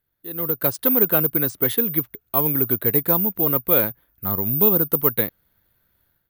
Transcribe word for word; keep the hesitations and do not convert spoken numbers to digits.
என்னோட கஸ்டமருக்கு அனுப்பின ஸ்பெஷல் கிஃப்ட் அவங்களுக்கு கிடைக்காம போனப்ப நான் ரொம்ப வருத்தப்பட்டேன்.